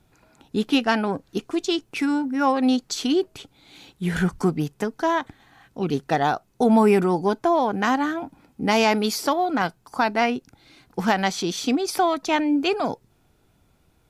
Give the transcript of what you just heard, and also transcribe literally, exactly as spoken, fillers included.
生きがの育児休業について喜びとか売りから思いることをならん悩みそうな課題お話ししみそうちゃんでの